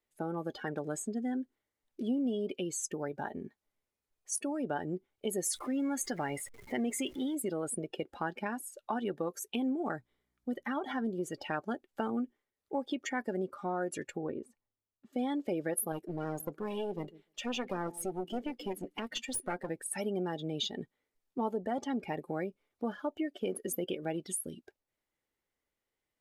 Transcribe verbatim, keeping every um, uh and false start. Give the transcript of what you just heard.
phone all the time to listen to them, you need a Story Button. Story Button is a screenless device that makes it easy to listen to kid podcasts, audiobooks, and more without having to use a tablet, phone, or keep track of any cards or toys. Fan favorites like Miles the Brave and Treasure Galaxy will give your kids an extra spark of exciting imagination, while the bedtime category will help your kids as they get ready to sleep.